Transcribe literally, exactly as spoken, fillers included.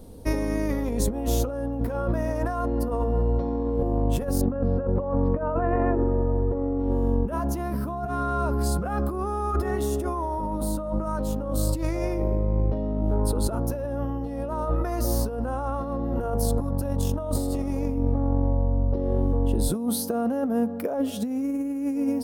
S myšlenkami na to, že jsme se potkali na těch horách smraku dešťů s oblačností, co zatemnila mysl nám nad skutečností, že zůstaneme každý